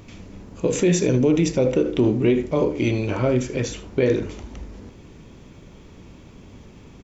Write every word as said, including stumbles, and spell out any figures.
Her face and body started to break out in hives as well.